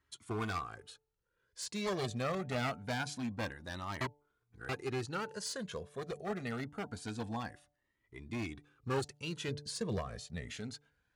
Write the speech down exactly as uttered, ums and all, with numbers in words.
for knives. Steel is no doubt vastly better than iron, but it is not essential for the ordinary purposes of life. Indeed, most ancient civilized nations